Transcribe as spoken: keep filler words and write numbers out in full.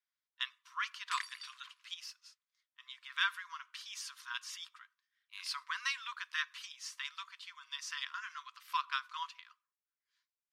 and break it up into little pieces. And you give everyone a piece of that secret. And so when they look at their piece, they look at you and they say, I don't know what the fuck I've got here.